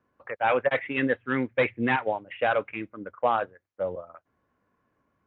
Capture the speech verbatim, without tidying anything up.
because I was actually in this room facing that wall, and the shadow came from the closet. So uh,